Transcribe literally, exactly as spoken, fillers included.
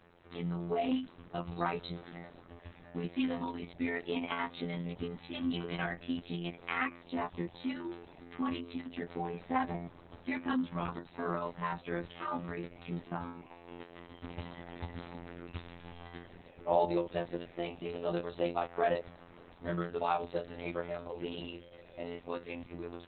in the way of righteousness. We see the Holy Spirit in action, and we continue in our teaching in Acts chapter two, twenty-two through forty-seven. Here comes Robert Furrow, pastor of Calvary, Tucson. All the Old Testament saints, even though they were saved by credit, remember the Bible says that Abraham believed, and it was, and it was